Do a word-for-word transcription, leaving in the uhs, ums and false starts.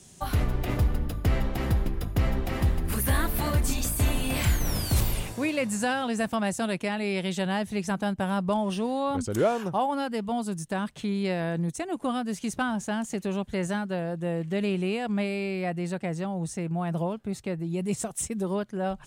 Oui, il est dix heures, les informations locales et régionales. Félix-Antoine Parent, bonjour. Ben, salut Anne. Oh, on a des bons auditeurs qui euh, nous tiennent au courant de ce qui se passe. Hein? C'est toujours plaisant de, de, de les lire, mais à des occasions où c'est moins drôle, puisqu'il y a des sorties de route là